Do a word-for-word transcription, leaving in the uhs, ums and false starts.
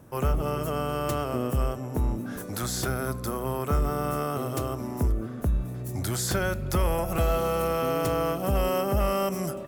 دوست دارم دوست دارم